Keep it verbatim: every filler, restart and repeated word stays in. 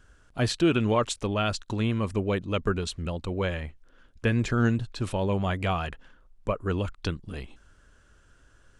I stood and watched the last gleam of the white leopardess melt away, then turned to follow my guide, but reluctantly.